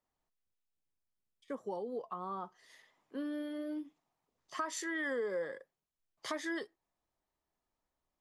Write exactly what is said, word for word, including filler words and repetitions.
是活物啊。嗯，它是它是